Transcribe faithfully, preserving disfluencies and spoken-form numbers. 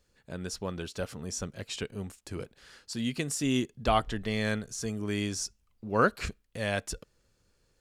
And this one, there's definitely some extra oomph to it. So you can see Doctor Dan Singley's work at